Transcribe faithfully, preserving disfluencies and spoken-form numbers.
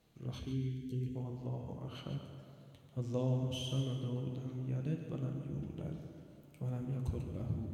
رحيم هو الله أحد الله الصمد لم يلد ولم يولد ولم يكن له